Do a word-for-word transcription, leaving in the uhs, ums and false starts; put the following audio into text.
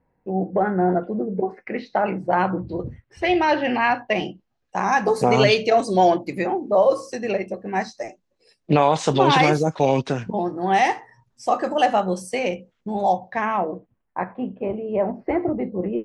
o banana, tudo doce cristalizado, tudo. Você imaginar, tem, tá? Doce de Ah, leite é uns montes, viu? Doce de leite é o que mais tem. nossa, bom demais Mas, da conta. bom, não é? Só que eu vou levar você num local aqui que ele é um centro de turismo